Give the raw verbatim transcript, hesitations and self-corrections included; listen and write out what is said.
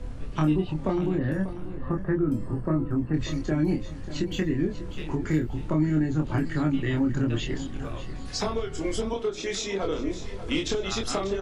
한국 국방부의 허태근 국방정책실장이 십칠일 국회 국방위원회에서 발표한 내용을 들어보시겠습니다. 삼월 중순부터 실시하는 이천이십삼 년